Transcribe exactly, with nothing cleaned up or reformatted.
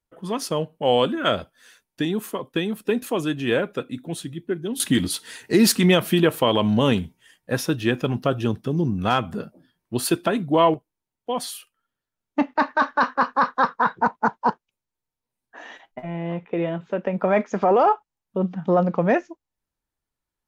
acusação. Olha, tenho, tenho, tento fazer dieta e conseguir perder uns quilos. Eis que minha filha fala, mãe, essa dieta não está adiantando nada. Você tá igual. Posso? É, criança tem... Como é que você falou? Lá no começo?